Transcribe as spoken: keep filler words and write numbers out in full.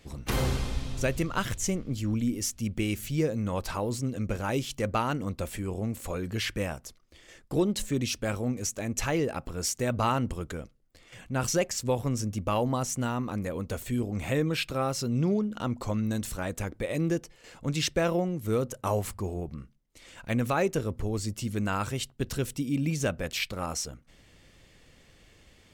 Seit dem achtzehnten Juli ist die B vier in Nordhausen im Bereich der Bahnunterführung voll gesperrt. Grund für die Sperrung ist ein Teilabriss der Bahnbrücke. Nach sechs Wochen sind die Baumaßnahmen an der Unterführung Helmestraße nun am kommenden Freitag beendet und die Sperrung wird aufgehoben. Eine weitere positive Nachricht betrifft die Elisabethstraße.